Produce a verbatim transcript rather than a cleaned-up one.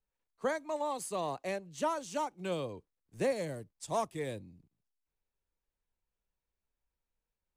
Craig Melanson and Josh Jacquenot. They're talking.